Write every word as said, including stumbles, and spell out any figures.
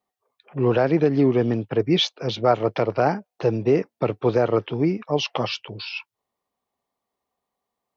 L'horari de lliurament previst es va retardar també per poder reduir els costos.